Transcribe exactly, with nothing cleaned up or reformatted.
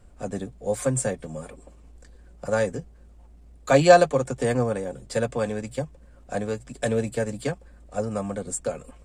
അതൊരു ഒഫൻസ് ആയിട്ട് മാറും. അതായത് കയ്യാലപ്പുറത്ത് തേങ്ങ പോലെയാണ്. ചിലപ്പോൾ അനുവദിക്കാം, അനുവദി അനുവദിക്കാതിരിക്കാം. അത് നമ്മുടെ റിസ്ക് ആണ്.